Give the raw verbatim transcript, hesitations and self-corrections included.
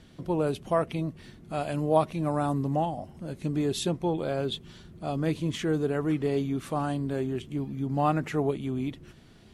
Simple as parking uh, and walking around the mall. It can be as simple as uh, making sure that every day you find uh, you, you you monitor what you eat.